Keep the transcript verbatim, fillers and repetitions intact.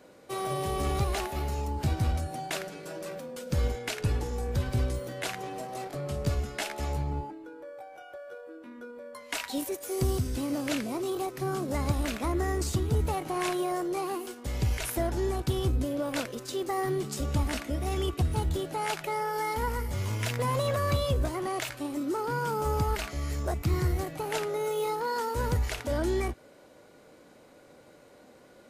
傷ついての涙こらえ我慢してたよね。そんな君を一番近くで見てきたから何も言わなくても分かってるよ。どんな